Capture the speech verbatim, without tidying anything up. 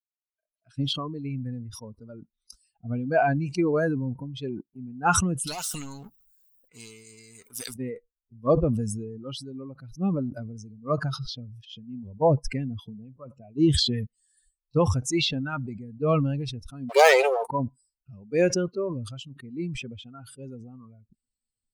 הכי שחר מילים בנביחות, אבל, אבל אני אומר, אני כאילו רואה את זה במקום של, אם אנחנו הצלחנו, ועוד פעם, וזה לא שזה לא לקח זמן, אבל, אבל זה גם לא לקח עכשיו שנים רבות, כן, אנחנו מדברים פה על תהליך שתוך חצי שנה בגדול, מרגע שהתחלנו עם גיא, היינו במקום הרבה יותר טוב, ורכשנו כלים שבשנה אחרי זה עזרנו